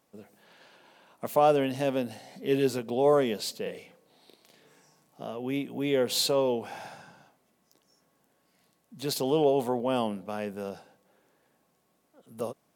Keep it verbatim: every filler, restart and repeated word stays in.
Our Father in heaven, it is a glorious day. Uh, we we are so just a little overwhelmed by the the